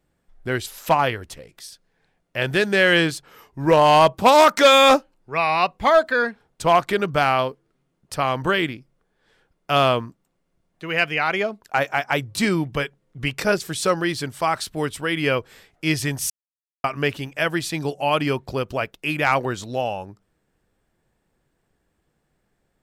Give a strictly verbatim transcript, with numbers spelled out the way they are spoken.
There's fire takes. And then there is Rob Parker. Rob Parker. Talking about Tom Brady. Um, do we have the audio? I, I, I do, but because for some reason Fox Sports Radio is insane about making every single audio clip like eight hours long.